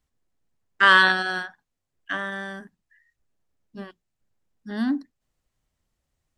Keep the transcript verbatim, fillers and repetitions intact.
아, 아, 음, 음.